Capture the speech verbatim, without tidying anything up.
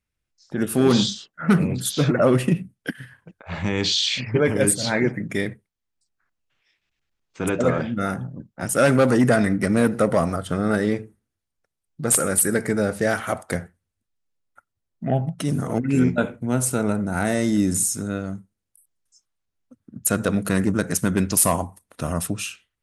تليفون. ماشي ماشي سهل قوي. ماشي لك اسهل ماشي. حاجه في الجيم. ثلاثة هسألك واحد. أنا هسألك بقى بعيد عن الجماد طبعا، عشان انا ايه، بسأل اسئله كده فيها حبكه. ممكن اقول اوكي. لك مثلا عايز، تصدق ممكن اجيب لك اسم بنت صعب متعرفوش.